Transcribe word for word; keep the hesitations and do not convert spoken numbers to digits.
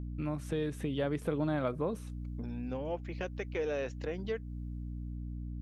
No sé si ya viste alguna de las dos. No, fíjate que la de Stranger